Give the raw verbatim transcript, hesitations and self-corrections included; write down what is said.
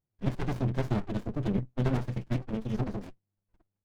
Les photosynthéses et la production continue peut alors s'effectuer en utilisant des engrais.